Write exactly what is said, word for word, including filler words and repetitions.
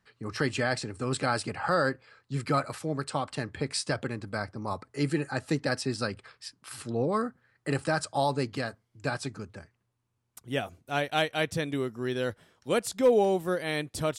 you know, Trey Jackson, if those guys get hurt, you've got a former top ten pick stepping in to back them up. Even I think that's his like floor. And if that's all they get, that's a good thing. Yeah, I, I, I tend to agree there. Let's go over and touch